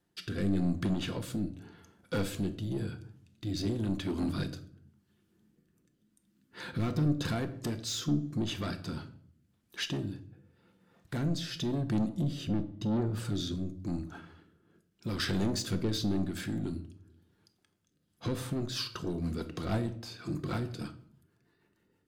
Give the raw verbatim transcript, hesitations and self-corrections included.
Strengen bin ich offen, öffne dir die Seelentüren weit. Ratternd treibt der Zug mich weiter. Still, ganz still bin ich mit dir versunken, lausche längst vergessenen Gefühlen. Hoffnungsstrom wird breit und breiter.